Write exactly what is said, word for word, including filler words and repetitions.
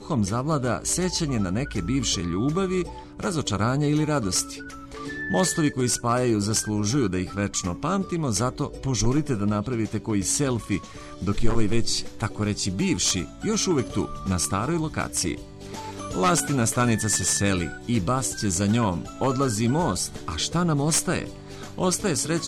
duhom zavlada sećanje na neke bivše ljubavi, razočaranja ili radosti. Mostovi koji spajaju zaslužuju da ih večno pamtimo, zato požurite da napravite koji selfie, dok je ovaj već, tako reći, bivši, još uvek tu, na staroj lokaciji. Lastina stanica se seli i bas će za njom, odlazi most, a šta nam ostaje? Ostaje srećna